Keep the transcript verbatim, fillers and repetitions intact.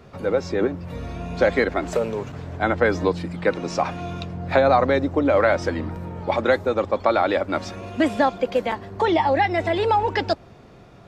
ده بس يا بنتي. مساء الخير يا فندم. مساء النور. انا فايز لطفي الكاتب الصحفي. الحقيقه العربيه دي كل اوراقها سليمه وحضرتك تقدر تطلع عليها بنفسك. بالظبط كده، كل اوراقنا سليمه وممكن